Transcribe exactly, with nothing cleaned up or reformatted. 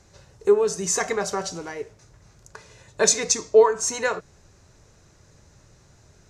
It was the second best match of the night. Next, you get to Orton Cena